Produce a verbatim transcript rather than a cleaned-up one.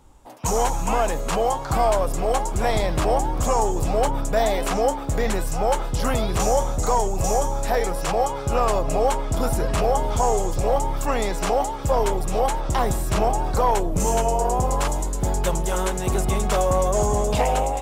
More money, more cars, more land, more clothes, more bags, more business, more dreams, more goals, more haters, more love, more pussy, more hoes, more friends, more foes, more ice, more gold. More, them young niggas getting gold.